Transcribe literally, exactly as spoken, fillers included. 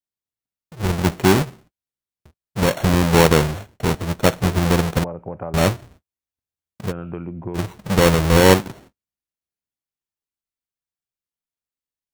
memiliki mais ami boolem te suñu kàttan suñu borom tabaraka wa taala dana dolli góor doole lool